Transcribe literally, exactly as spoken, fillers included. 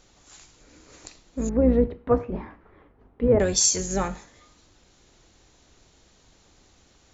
выжить после первый сезон